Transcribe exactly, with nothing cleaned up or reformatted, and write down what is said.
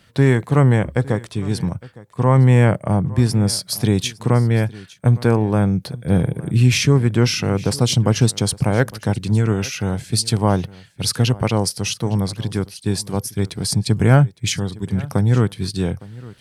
Ты, кроме экоактивизма, кроме а, бизнес-встреч, кроме эм тэ эл Land, э, еще ведешь э, достаточно большой сейчас проект, координируешь э, фестиваль. Расскажи, пожалуйста, что у нас грядет здесь двадцать третьего сентября. Еще раз будем рекламировать везде.